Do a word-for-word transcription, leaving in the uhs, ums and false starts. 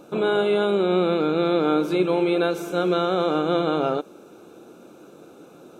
ما ينزل من السماء